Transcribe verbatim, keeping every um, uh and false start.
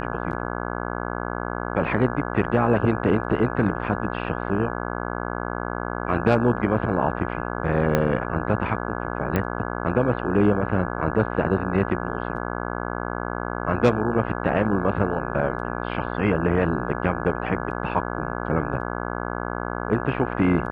بسيطة. فالحاجات دي بترجع لك انت انت انت اللي بتحدد الشخصية. عندها نضج مثلا عاطفي، آه عندها تحكم في انفعالات، عندها مسؤولية مثلا، عندها استعداد ان هي تبني أسرة، عندها مرونة في التعامل مثلا، ولا من الشخصية اللي هي الجامدة بتحب التحكم والكلام ده. انت شفت ايه؟